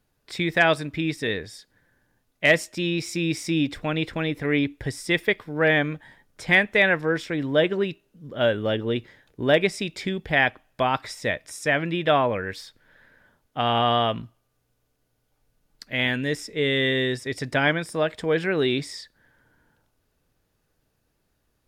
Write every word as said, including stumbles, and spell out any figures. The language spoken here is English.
two thousand pieces. S D C C twenty twenty-three Pacific Rim tenth Anniversary Legally, uh, Legally, Legacy two-pack box set, seventy dollars. Um, and this is, it's a Diamond Select Toys release.